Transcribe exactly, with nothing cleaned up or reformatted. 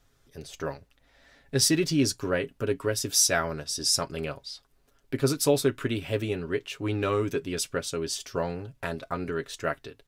and strong. Acidity is great, but aggressive sourness is something else. Because it's also pretty heavy and rich, we know that the espresso is strong and under-extracted.